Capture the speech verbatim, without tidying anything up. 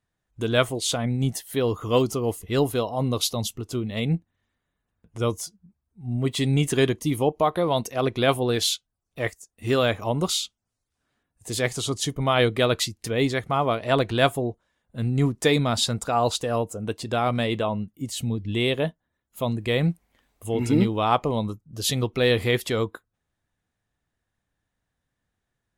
De levels zijn niet veel groter of heel veel anders dan Splatoon één. Dat moet je niet reductief oppakken, want elk level is echt heel erg anders. Het is echt een soort Super Mario Galaxy twee, zeg maar, waar elk level een nieuw thema centraal stelt en dat je daarmee dan iets moet leren van de game. Bijvoorbeeld mm-hmm. een nieuw wapen, want de singleplayer geeft je ook